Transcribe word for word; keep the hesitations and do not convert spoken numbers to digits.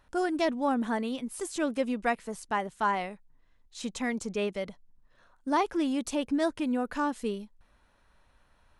Go and get warm, honey, and sister'll give you breakfast by the fire. She turned to David. Likely you take milk in your coffee.